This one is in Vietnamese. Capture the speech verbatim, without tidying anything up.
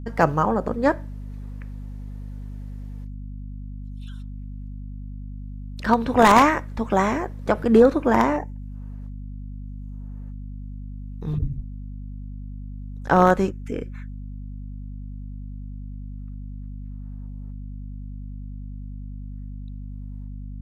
cầm máu là tốt nhất. Không, thuốc lá, thuốc lá trong cái điếu thuốc lá. Ừ. Ờ thì, thì